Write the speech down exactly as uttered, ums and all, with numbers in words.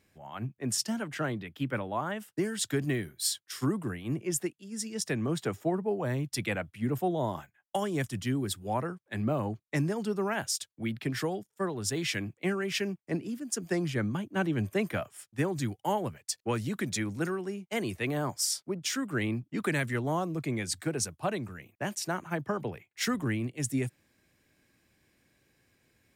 on, instead of trying to keep it alive, there's good news. TruGreen is the easiest and most affordable way to get a beautiful lawn. All you have to do is water and mow, and they'll do the rest. Weed control, fertilization, aeration, and even some things you might not even think of. They'll do all of it, while you can do literally anything else. With TruGreen, you can have your lawn looking as good as a putting green. That's not hyperbole. TruGreen is the